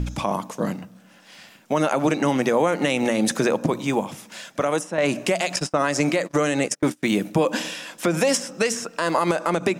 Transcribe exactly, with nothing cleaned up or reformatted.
park run. One that I wouldn't normally do. I won't name names because it'll put you off. But I would say get exercising, get running, it's good for you. But for this, this um, I'm, a, I'm a big